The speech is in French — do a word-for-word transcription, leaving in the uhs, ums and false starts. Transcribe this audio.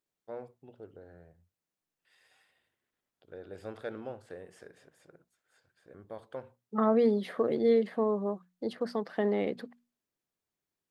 Prendre les, les, les entraînements, c'est c'est c'est c'est c'est c'est important. Ah oui, il faut il faut il faut s'entraîner et tout.